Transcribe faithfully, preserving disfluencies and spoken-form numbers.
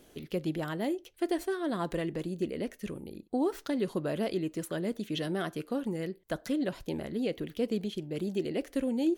الكذب عليك فتفاعل عبر البريد الإلكتروني. ووفقا لخبراء الاتصالات في جامعة كورنيل، تقل احتمالية الكذب في البريد الإلكتروني